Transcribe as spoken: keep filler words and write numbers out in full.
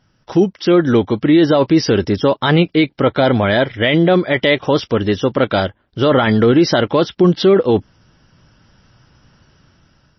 खूब चड लोकप्रिय जावपी सर्तीचो आनीक एक प्रकार म्हळ्यार रँडम अटॅक हो स्पर्धेचो प्रकार, जो रांडोरी सारकोच पूण चड औपचारीक.